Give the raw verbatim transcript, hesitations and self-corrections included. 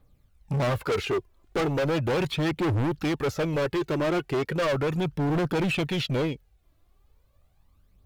માફ કરશો, પણ મને ડર છે કે હું તે પ્રસંગ માટે તમારા કેકના ઓર્ડરને પૂર્ણ કરી શકીશ નહીં.